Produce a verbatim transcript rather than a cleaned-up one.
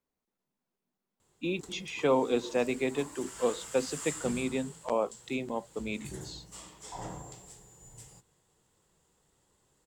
Each show is dedicated to a specific comedian or team of comedians.